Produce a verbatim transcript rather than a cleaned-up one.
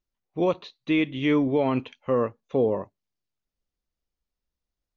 What did you want her for?